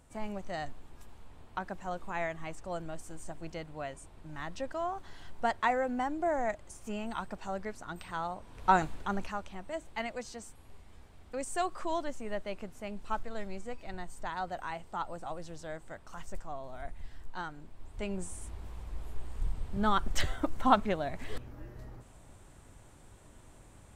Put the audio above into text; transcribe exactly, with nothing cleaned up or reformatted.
Sang with a a cappella choir in high school, and most of the stuff we did was magical. But I remember seeing a cappella groups on Cal on, on the Cal campus, and it was just it was so cool to see that they could sing popular music in a style that I thought was always reserved for classical or um, things not popular.